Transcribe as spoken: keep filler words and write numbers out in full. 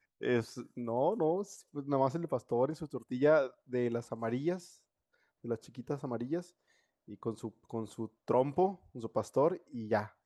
Es, no, no, es, pues nada más el pastor en su tortilla de las amarillas, de las chiquitas amarillas, y con su, con su trompo, con su pastor, y ya.